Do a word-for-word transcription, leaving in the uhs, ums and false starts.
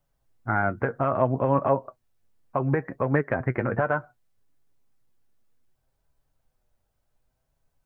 À, tức, ờ, ông, ông ông ông biết ông biết cả thiết kế nội thất á?